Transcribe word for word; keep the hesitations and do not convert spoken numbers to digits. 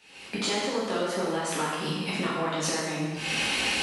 Be gentle with those who are less lucky, if not more deserving.